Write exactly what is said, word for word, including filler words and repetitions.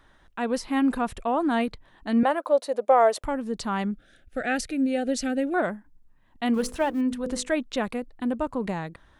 I was handcuffed all night and medical to the bars part of the time for asking the others how they were, and was threatened with a straitjacket and a buckle gag.